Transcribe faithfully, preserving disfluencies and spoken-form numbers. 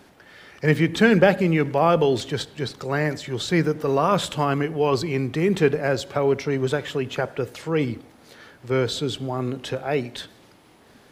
And if you turn back in your Bibles, just, just glance, you'll see that the last time it was indented as poetry was actually chapter three, verses one to eight.